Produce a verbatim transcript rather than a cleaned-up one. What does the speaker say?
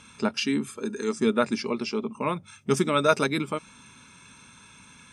להקשיב, יופי לדעת לשאול את השאלות הנכונות, יופי גם לדעת להגיד לפעמים